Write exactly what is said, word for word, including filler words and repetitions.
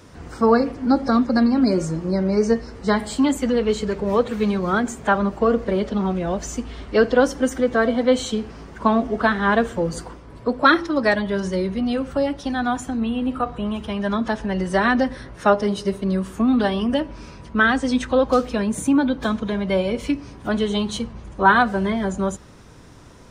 foi no tampo da minha mesa. Minha mesa já tinha sido revestida com outro vinil antes, estava no couro preto no home office. Eu trouxe para o escritório e revesti com o Carrara fosco. O quarto lugar onde eu usei o vinil foi aqui na nossa mini copinha, que ainda não está finalizada, falta a gente definir o fundo ainda, mas a gente colocou aqui, ó, em cima do tampo do M D F, onde a gente lava, né, as nossas